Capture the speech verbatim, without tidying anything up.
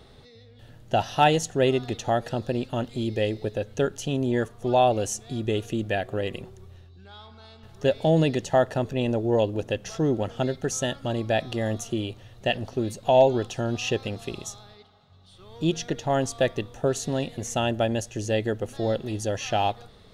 The highest rated guitar company on eBay with a thirteen year flawless eBay feedback rating. The only guitar company in the world with a true one hundred percent money-back guarantee that includes all return shipping fees. Each guitar inspected personally and signed by Mister Zager before it leaves our shop.